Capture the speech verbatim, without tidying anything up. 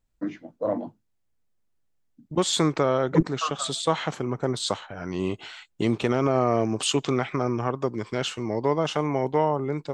مش محترمة. بص، انت جيت للشخص الصح في المكان الصح يعني. يمكن انا مبسوط ان احنا النهارده بنتناقش في الموضوع ده، عشان الموضوع اللي انت